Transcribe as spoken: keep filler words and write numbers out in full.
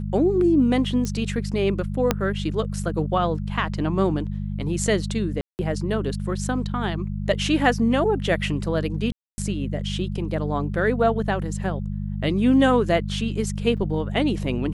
only mentions Dietrich's name before her. She looks like a wild cat in a moment, and he says too that he has noticed for some time that she has no objection to letting Dietrich see that she can get along very well without his help, and you know that she is capable of anything when